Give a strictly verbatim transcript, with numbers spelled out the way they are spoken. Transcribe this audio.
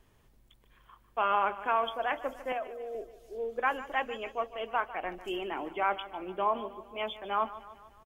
Pa, kao što rekao se, u, u gradu Trebinje postoje dva karantina. U đačkom domu su smještene